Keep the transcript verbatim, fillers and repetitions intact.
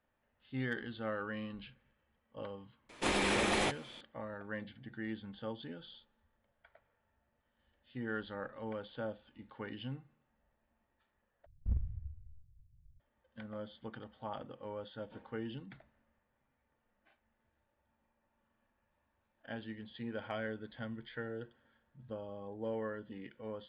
Here is our range of Celsius, our range of degrees in Celsius. Here is our O S F equation. And let's look at a plot of the O S F equation. As you can see, the higher the temperature, the lower the O S